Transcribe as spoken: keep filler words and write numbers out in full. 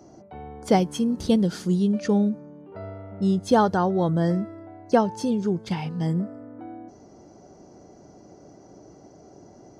在今天的福音中，你教导我们要进入窄门。